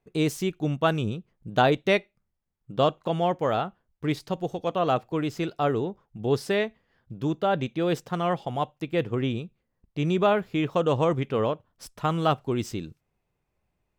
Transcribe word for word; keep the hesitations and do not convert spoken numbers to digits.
S ই company ডাইটেক dot কমৰ পৰা পৃষ্ঠপোষকতা লাভ কৰিছিল আৰু বোছে দুটা দ্বিতীয় স্থানৰ সমাপ্তিকে ধৰি তিনিবাৰ শীৰ্ষ দহৰ ভিতৰত স্থান লাভ কৰিছিল।